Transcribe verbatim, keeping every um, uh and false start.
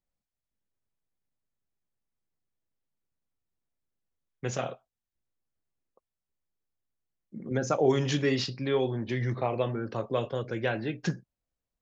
Mesela mesela oyuncu değişikliği olunca yukarıdan böyle takla ata ata gelecek tık